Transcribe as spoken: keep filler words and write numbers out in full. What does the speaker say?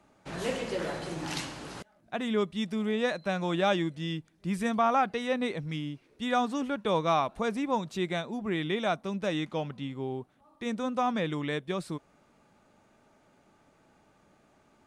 အဲ့ဒီလိုပြည်သူတွေရဲ့အတန်ကိုရယူပြီးဒီဇင်ဘာလတရက်နေ့အမီပြည်ထောင်စုလွှတ်တော်ကဖွဲ့စည်းပုံအခြေခံဥပဒေလေးလာသုံးသပ်ရေးကော်မတီကိုတင်သွင်းသွားမယ်လို့လည်းပြောဆို